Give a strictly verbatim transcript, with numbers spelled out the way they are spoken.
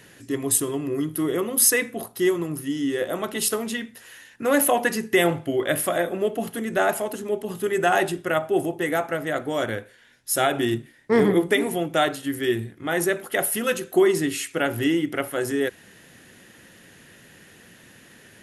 emocionou muito. Eu não sei por que eu não vi. É uma questão de. Não é falta de tempo, é, fa- é uma oportunidade, é falta de uma oportunidade pra, pô, vou pegar pra ver agora, sabe? Eu, eu Uhum. tenho vontade de ver, mas é porque a fila de coisas pra ver e pra fazer